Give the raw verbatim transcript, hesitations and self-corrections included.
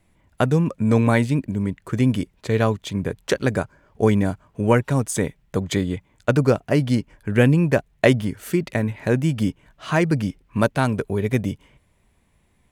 ꯑꯗꯨꯝ ꯅꯣꯡꯃꯥꯏꯖꯤꯡ ꯅꯨꯃꯤꯠ ꯈꯨꯗꯤꯡꯒꯤ ꯆꯩꯔꯥꯎ ꯆꯤꯡꯗ ꯆꯠꯂꯒ ꯑꯣꯏꯅ ꯋꯔꯛ ꯑꯥꯎꯠꯁꯦ ꯇꯧꯖꯩꯌꯦ ꯑꯗꯨꯒ ꯑꯩꯒꯤ ꯔꯟꯅꯤꯡꯗ ꯑꯩꯒꯤ ꯐꯤꯠ ꯑꯦꯟ ꯍꯦꯜꯗꯤꯒꯤ ꯍꯥꯏꯕꯒꯤ ꯃꯇꯥꯡꯗ ꯑꯣꯏꯔꯒꯗꯤ